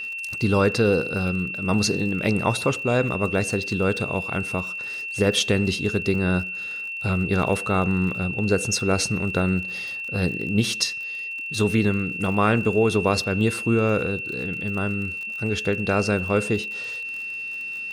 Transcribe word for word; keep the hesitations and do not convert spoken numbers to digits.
die Leute, ähm, man muss in einem engen Austausch bleiben, aber gleichzeitig die Leute auch einfach selbstständig ihre Dinge, ähm, ihre Aufgaben ähm, umsetzen zu lassen und dann äh, nicht so wie in einem normalen Büro, so war es bei mir früher äh, in meinem Angestellten-Dasein häufig,